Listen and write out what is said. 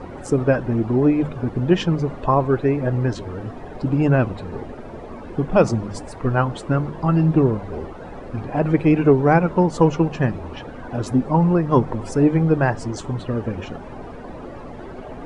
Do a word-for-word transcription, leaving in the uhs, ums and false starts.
so that they believed the conditions of poverty and misery to be inevitable. The pessimists pronounced them unendurable, and advocated a radical social change as the only hope of saving the masses from starvation.